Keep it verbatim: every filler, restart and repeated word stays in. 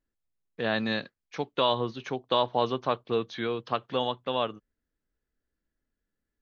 Yani çok daha hızlı, çok daha fazla takla atıyor. Taklamakta vardı.